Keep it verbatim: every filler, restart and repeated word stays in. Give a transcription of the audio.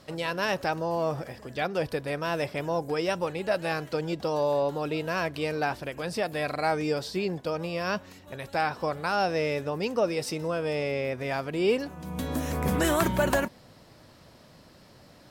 Mañana estamos escuchando este tema, Dejemos Huellas Bonitas, de Antoñito Molina, aquí en las frecuencias de Radio Sintonía, en esta jornada de domingo diecinueve de abril. Que mejor perder